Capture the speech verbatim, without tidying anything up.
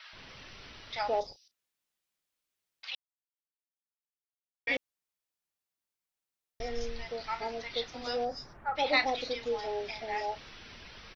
Yes. And the comment section below. I'll be happy to do one and uh